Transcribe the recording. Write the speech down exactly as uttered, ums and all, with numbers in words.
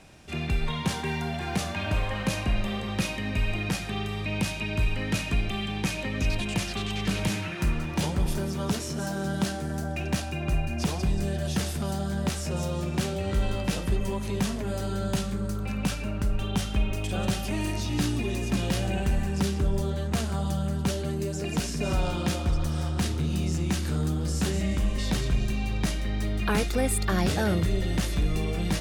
Artlist dot i o